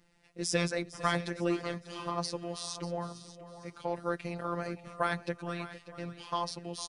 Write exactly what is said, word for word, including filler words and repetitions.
It says a practically impossible storm. It called Hurricane Irma a practically impossible storm.